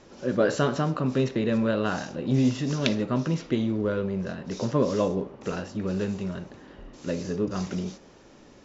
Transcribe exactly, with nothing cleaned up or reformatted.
but some some companies pay them well lah like you you should know if the companies pay you well means ah they confirm got a lot of work plus you got learn thing one like it's a good company